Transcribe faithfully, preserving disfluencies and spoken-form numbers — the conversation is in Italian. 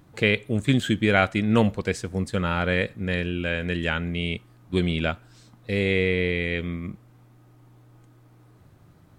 che un film sui pirati non potesse funzionare nel, negli anni duemila. E